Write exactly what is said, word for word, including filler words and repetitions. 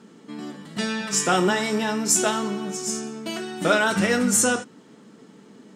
Stanna ingenstans för att hälsa